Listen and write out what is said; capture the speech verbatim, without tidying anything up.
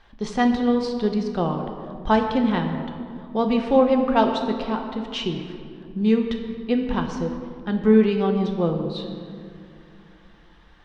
The sentinel stood his guard, pike in hand, while before him crouched the captive chief, mute, impassive, and brooding on his woes.